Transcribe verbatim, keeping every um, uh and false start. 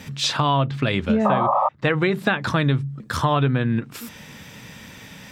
charred flavour. Yeah. So there is that kind of cardamom